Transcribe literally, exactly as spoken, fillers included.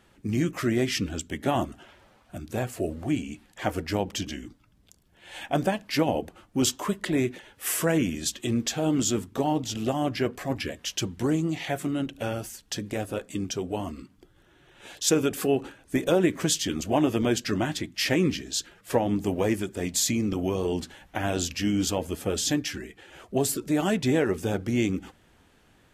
New creation has begun, and therefore we have a job to do. And that job was quickly phrased in terms of God's larger project to bring heaven and earth together into one. So that for the early Christians, one of the most dramatic changes from the way that they'd seen the world as Jews of the first century was that the idea of there being